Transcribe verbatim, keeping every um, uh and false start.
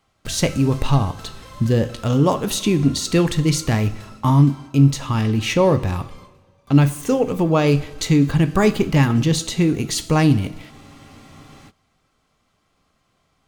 set you apart that a lot of students still to this day aren't entirely sure about. And I've thought of a way to kind of break it down just to explain it.